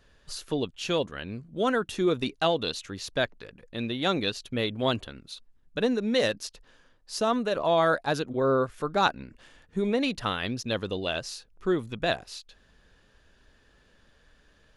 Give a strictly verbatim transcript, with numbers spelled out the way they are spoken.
full of children, one or two of the eldest respected, and the youngest made wantons. But in the midst, some that are, as it were, forgotten, who many times, nevertheless, prove the best.